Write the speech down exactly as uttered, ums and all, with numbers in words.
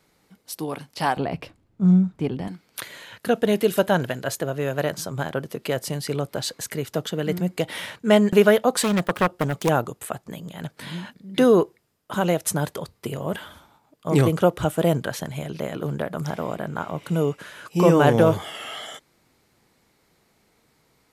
stor kärlek mm. till den. Kroppen är ju till för att användas, det var vi överens om här och det tycker jag att syns i Lottas skrift också väldigt mm. mycket. Men vi var också inne på kroppen och jag-uppfattningen. Mm. Du har levt snart åttio år och jo. din kropp har förändrats en hel del under de här åren och nu kommer jo. då